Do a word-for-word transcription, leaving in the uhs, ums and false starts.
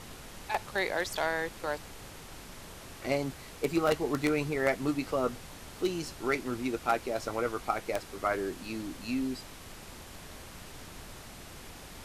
At Crate R Star to our... And if you like what we're doing here at Movie Club, please rate and review the podcast on whatever podcast provider you use.